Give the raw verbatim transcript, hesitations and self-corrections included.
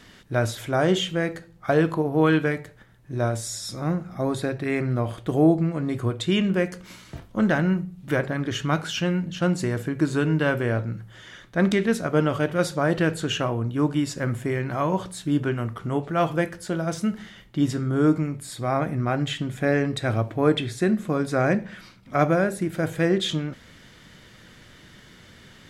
Lass Fleisch weg, Alkohol weg, lass äh, außerdem noch Drogen und Nikotin weg und dann wird dein Geschmackssinn schon sehr viel gesünder werden. Dann gilt es aber noch etwas weiter zu schauen. Yogis empfehlen auch, Zwiebeln und Knoblauch wegzulassen. Diese mögen zwar in manchen Fällen therapeutisch sinnvoll sein, aber sie verfälschen